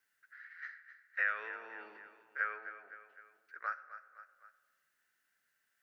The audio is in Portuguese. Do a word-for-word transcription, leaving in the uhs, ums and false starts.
É o... É o... Sei lá...